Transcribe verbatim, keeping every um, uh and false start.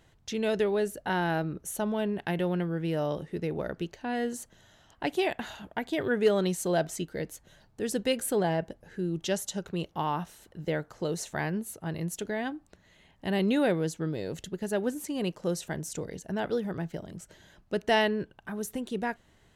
Do you know there was um someone, I don't want to reveal who they were because I can't I can't reveal any celeb secrets. There's a big celeb who just took me off their close friends on Instagram, and I knew I was removed because I wasn't seeing any close friend stories, and that really hurt my feelings. But then I was thinking back,